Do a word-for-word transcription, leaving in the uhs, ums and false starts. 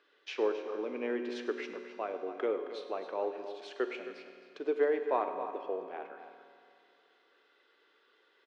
Short preliminary description of Pliable goes, like all his descriptions, to the very bottom of the whole matter.